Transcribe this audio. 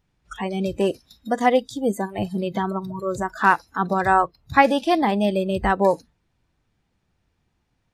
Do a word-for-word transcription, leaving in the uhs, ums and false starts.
Khainani te bathare kibijang nai huni damrong moro jakha aborok phaidekhe naine lene tabuk